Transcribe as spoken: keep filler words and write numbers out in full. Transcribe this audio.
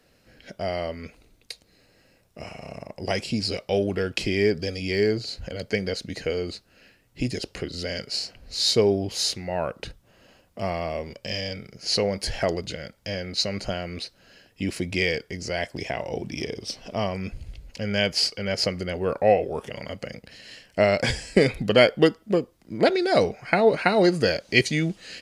um, uh, like he's an older kid than he is. And I think that's because he just presents so smart um, and so intelligent. And sometimes you forget exactly how old he is. Um, and that's and that's something that we're all working on, I think. Uh, but I but but let me know how how is that if you